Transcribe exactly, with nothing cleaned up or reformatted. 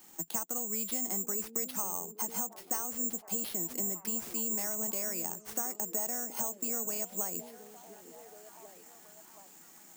Capital Region and Bracebridge Hall have helped thousands of patients in the D C, Maryland area start a better, healthier way of life.